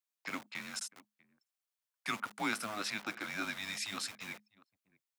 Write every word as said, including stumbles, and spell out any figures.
Creo que es, creo que puede estar en una cierta calidad de vida y sí o sí tiene